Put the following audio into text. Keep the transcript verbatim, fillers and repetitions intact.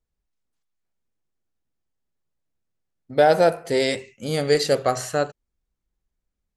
Beata a te, io invece ho passato